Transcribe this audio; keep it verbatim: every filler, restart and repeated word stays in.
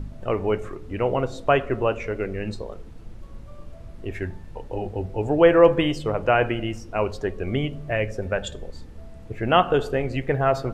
Now avoid fruit. You don't want to spike your blood sugar and your insulin. If you're overweight or obese or have diabetes, I would stick to meat, eggs, and vegetables. If you're not those things, you can have some